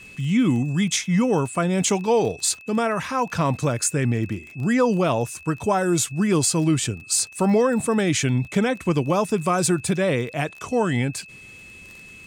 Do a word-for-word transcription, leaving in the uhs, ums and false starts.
you reach your financial goals, no matter how complex they may be. Real wealth requires real solutions. For more information, connect with a wealth advisor today at Corient.